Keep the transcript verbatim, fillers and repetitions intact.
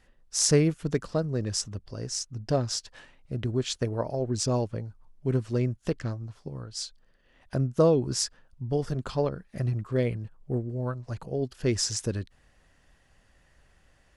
Save for the cleanliness of the place, the dust, into which they were all resolving, would have lain thick on the floors, and those, both in color and in grain, were worn like old faces that had